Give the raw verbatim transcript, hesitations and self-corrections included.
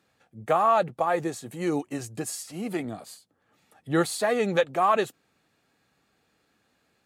God, by this view, is deceiving us. You're saying that God is